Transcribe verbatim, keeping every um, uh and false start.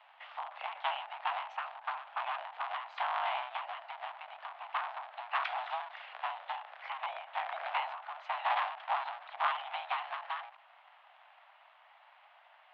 我不愿意在那个栏上放放要人放在所谓亚人那个给你公平当中对吧？我说呃呃可能也对你们来说贡献了，我说你把你们亚人呢？